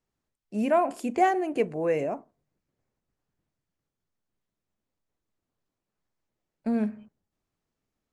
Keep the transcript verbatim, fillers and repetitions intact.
이런 기대하는 게 뭐예요? 응.